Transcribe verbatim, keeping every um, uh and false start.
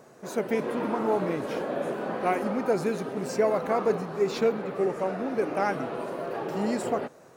Isso é feito tudo manualmente. Tá? E muitas vezes o policial acaba de, deixando de colocar algum detalhe que isso